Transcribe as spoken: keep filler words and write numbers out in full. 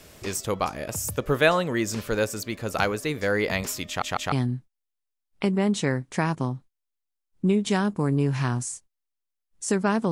is Tobias. The prevailing reason for this is because I was a very angsty child. Adventure, travel, new job or new house, survival.